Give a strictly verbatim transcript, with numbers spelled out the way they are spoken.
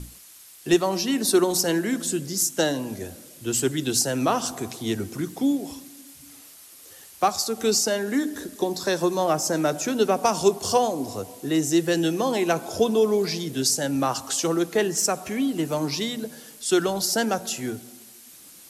L'Évangile selon saint Luc se distingue de celui de saint Marc, qui est le plus court, parce que saint Luc, contrairement à saint Matthieu, ne va pas reprendre les événements et la chronologie de saint Marc, sur lequel s'appuie l'Évangile selon saint Matthieu.